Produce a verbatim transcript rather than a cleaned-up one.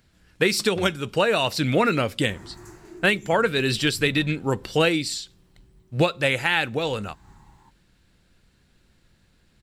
They still went to the playoffs and won enough games. I think part of it is just they didn't replace what they had well enough.